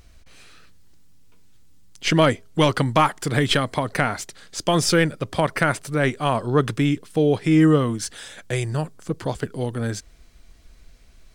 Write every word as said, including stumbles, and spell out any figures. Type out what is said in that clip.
Shemai, welcome back to the H R Podcast. Sponsoring the podcast today are Rugby for Heroes, a not-for-profit organisation.